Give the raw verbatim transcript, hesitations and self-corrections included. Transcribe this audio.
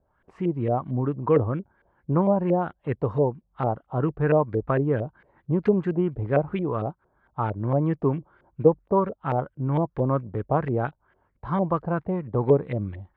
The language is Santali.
ᱥᱤ ᱨᱮᱭᱟᱜ ᱢᱩᱲᱩᱫ ᱜᱚᱲᱦᱚᱱ, ᱱᱚᱣᱟ ᱨᱮᱭᱟᱜ ᱮᱛᱚᱦᱚᱵ ᱟᱨ ᱟᱹᱨᱩᱯᱷᱮᱨᱟᱣ ᱵᱮᱯᱟᱨᱤᱭᱟᱹ ᱧᱩᱛᱩᱢ ᱡᱩᱫᱤ ᱵᱷᱮᱜᱟᱨ ᱦᱩᱭᱩᱜᱼᱟ ᱟᱨ ᱱᱚᱣᱟ ᱧᱩᱛᱩᱢ ᱫᱚᱯᱛᱚᱨ ᱟᱨ ᱱᱚᱣᱟ ᱯᱚᱱᱚᱛ ᱵᱮᱯᱟᱨ ᱨᱮᱭᱟᱜ ᱴᱷᱟᱣ ᱵᱟᱠᱷᱨᱟᱛᱮ ᱰᱚᱜᱚᱨ ᱮᱢ ᱢᱮ ᱾